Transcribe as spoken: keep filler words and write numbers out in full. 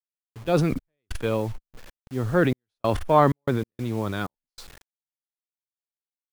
It doesn't pay, Phil. You're hurting yourself far more than anyone else.